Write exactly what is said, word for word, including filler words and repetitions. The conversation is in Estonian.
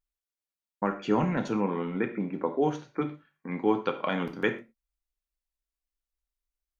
Marchionne sõnul on leping juba koostatud ning ootab ainult vet-